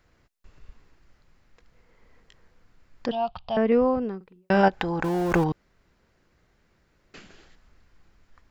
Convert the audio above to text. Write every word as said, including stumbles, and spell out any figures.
тракторенок я туруру